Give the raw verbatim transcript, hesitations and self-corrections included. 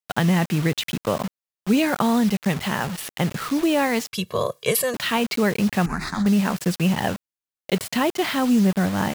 unhappy rich people. We are all on different paths, and who we are as people isn't tied to our income or how many houses we have. It's tied to how we live our lives.